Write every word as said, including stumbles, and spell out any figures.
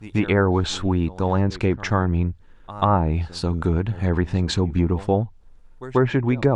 The air was sweet, the landscape charming. I, so good, everything so beautiful. Where should we go?